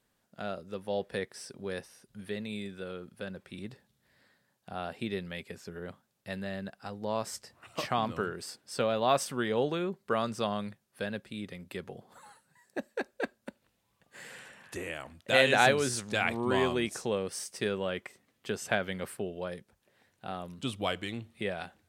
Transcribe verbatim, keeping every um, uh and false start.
uh, the Vulpix with Vinny the Venipede. Uh, he didn't make it through. And then I lost Chompers. Oh, no. So I lost Riolu, Bronzong, Venipede, and Gibble. Damn. That and I was really moms. close to like just having a full wipe. Um, just wiping? Yeah.